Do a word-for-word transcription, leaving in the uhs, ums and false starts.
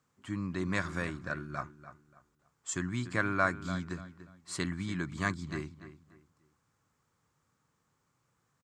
une des merveilles d'Allah. Celui qu'Allah guide, c'est lui le bien guidé.